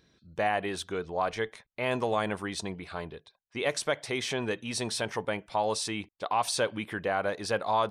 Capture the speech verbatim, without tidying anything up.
bad is good logic and the line of reasoning behind it. The expectation that easing central bank policy to offset weaker data is at odds